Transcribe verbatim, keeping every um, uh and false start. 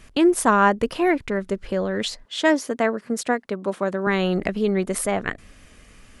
Inside, the character of the pillars shows that they were constructed before the reign of Henry the Seventh.